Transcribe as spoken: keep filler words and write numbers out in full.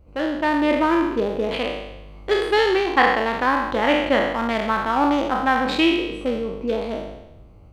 Film का निर्माण किया गया है। इस फिल्म में हर कलाकार, डायरेक्टर और निर्माताओं ने अपना विशेष सहयोग दिया है।